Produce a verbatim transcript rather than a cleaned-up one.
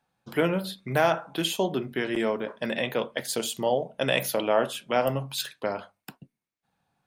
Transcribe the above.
Geplunderd na de soldenperiode en enkel extra small en extra large waren nog beschikbaar.